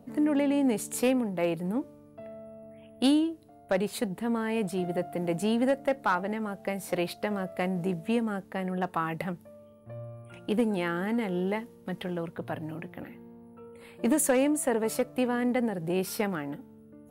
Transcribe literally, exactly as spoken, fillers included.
ഇതിൻ്റെ ഉള്ളിൽ ഈ നിശ്ചയമുണ്ടായിരുന്നു, ഈ പരിശുദ്ധമായ ജീവിതത്തിൻ്റെ ജീവിതത്തെ പാവനമാക്കാൻ, ശ്രേഷ്ഠമാക്കാൻ, ദിവ്യമാക്കാനുള്ള പാഠം ഇത് ഞാനല്ല മറ്റുള്ളവർക്ക് പറഞ്ഞു കൊടുക്കണേ. ഇത് സ്വയം സർവശക്തിവാന്റെ നിർദ്ദേശമാണ്.